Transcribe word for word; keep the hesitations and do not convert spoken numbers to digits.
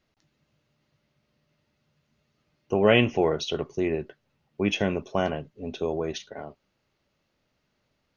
The rainforests are depleted, we turn the planet into a waste ground.